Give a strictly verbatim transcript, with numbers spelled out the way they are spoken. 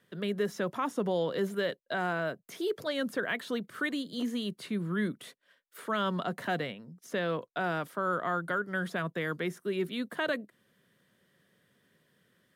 made this so possible is that uh, tea plants are actually pretty easy to root from a cutting. So uh, for our gardeners out there, basically, if you cut a